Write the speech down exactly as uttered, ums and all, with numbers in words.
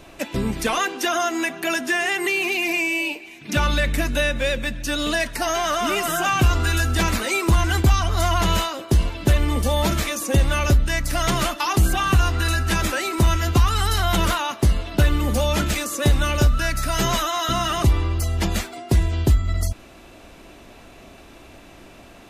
जा जा निकल जे नी जा लिख दे बे विच लेखा नी सारा दिल जा नहीं मनदा तेनू होर किसे नाल देखा आ सारा दिल जा नहीं मनदा तेनू होर किसे नाल देखा